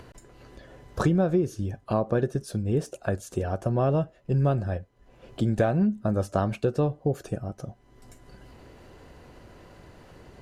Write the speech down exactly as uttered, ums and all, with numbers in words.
Primavesi arbeitete zunächst als Theatermaler in Mannheim, ging dann an das Darmstädter Hoftheater.